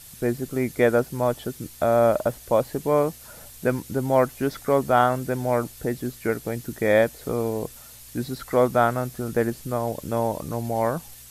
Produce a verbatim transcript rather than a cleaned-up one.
basically get as much as uh, as possible. The, the more you scroll down, the more pages you're going to get, so just scroll down until there is no no no more.